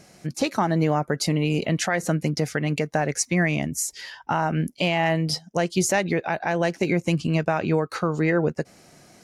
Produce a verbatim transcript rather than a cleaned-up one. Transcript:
take on a new opportunity and try something different and get that experience. Um, and like you said, you're, I, I like that you're thinking about your career with the